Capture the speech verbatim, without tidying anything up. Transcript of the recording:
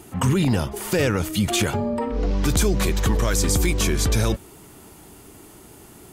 greener, fairer future. The toolkit comprises features to help